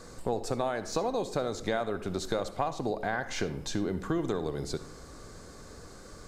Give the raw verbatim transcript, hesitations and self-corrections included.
Well, tonight, some of those tenants gathered to discuss possible action to improve their living situation.